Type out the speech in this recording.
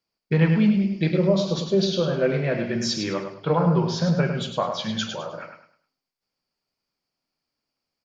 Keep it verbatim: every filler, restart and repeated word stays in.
Viene quindi riproposto spesso nella linea difensiva, trovando sempre più spazio in squadra.